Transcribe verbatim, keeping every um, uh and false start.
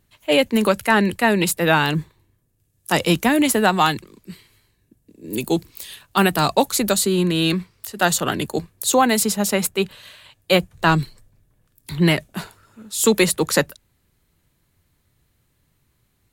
hei, että, niin kuin, että käynnistetään, tai ei käynnistetä, vaan niin kuin, annetaan oksitosiinia, se taisi olla niin kuin suonen sisäisesti, että ne supistukset